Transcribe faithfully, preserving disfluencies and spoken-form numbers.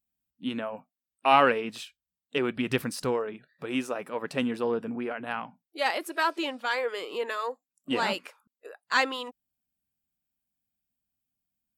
you know, our age, it would be a different story. But he's like over ten years older than we are now. Yeah, it's about the environment, you know? Yeah. Like, I mean,